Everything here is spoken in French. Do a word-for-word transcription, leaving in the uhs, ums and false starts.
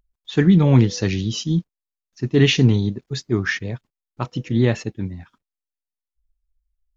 Celui dont il s'agit ici, c'était l'échénéïde ostéochère, particulier à cette mère.